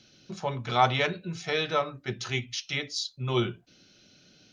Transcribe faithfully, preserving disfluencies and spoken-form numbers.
von Gradientenfeldern beträgt stets Null.